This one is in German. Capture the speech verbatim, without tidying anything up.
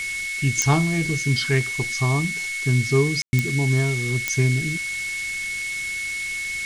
Die Zahnräder sind schräg verzahnt, denn so sind immer mehrere Zähne in